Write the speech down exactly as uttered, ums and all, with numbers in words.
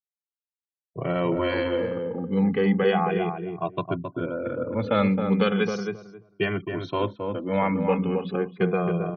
و- و- وبيقوم جاي بايع عليه أعتقد. آه، مثلا مدرس بيعمل كورسات، فبيقوم عامل برضه ويب سايت كده